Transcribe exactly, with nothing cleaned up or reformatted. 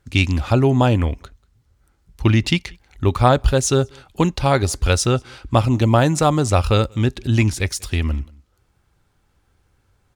gegen Hallo Meinung. Politik, Lokalpresse und Tagespresse machen gemeinsame Sache mit Linksextremen.